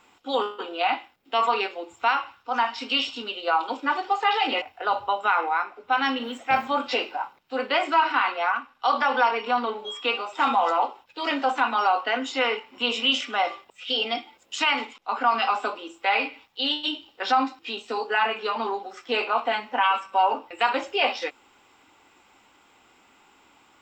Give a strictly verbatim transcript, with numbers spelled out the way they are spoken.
wspólnie do województwa ponad trzydzieści milionów na wyposażenie. Lobbowałam u pana ministra Dworczyka, który bez wahania oddał dla regionu lubuskiego samolot, którym to samolotem przywieźliśmy z Chin sprzęt ochrony osobistej i rząd PiSu dla regionu lubuskiego ten transport zabezpieczy.